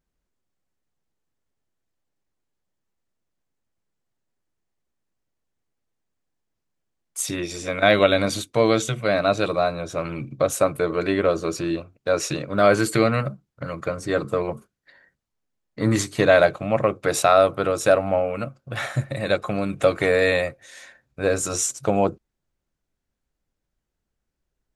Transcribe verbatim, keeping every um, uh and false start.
Sí, sí, sí, nada, igual en esos pogos te pueden hacer daño, son bastante peligrosos y, y así. Una vez estuve en uno, en un concierto y ni siquiera era como rock pesado, pero se armó uno. Era como un toque de, de esos como